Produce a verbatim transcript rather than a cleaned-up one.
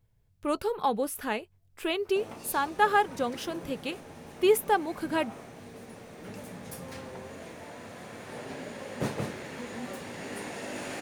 প্রথম অবস্থায় ট্রেনটি সান্তাহার জংশন থেকে তিস্তা মুখঘাট